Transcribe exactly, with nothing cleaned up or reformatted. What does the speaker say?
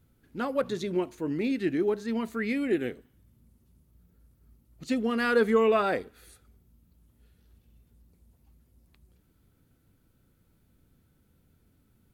Not what does he want for me to do, what does he want for you to do? What's he want out of your life?